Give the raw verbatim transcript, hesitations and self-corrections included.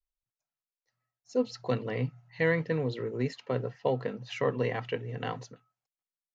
Subsequently, Harrington was released by the Falcons shortly after the announcement.